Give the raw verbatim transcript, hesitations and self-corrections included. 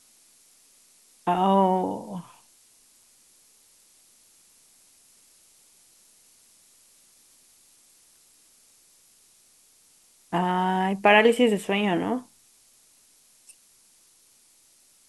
Oh, ay, parálisis de sueño, ¿no?